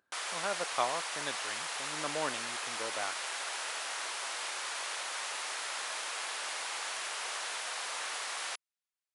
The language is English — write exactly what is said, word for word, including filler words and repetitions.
We'll have a talk and a drink, and in the morning you can go back.